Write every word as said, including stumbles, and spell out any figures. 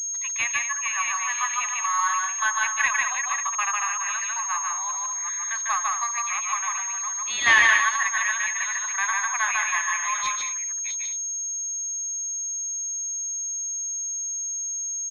Si quieres que digamos que es lo que más, más me preocupa para que los pongamos, los podamos conseguir económicos. Y la verdad es que creo que los programas para viajar de noche.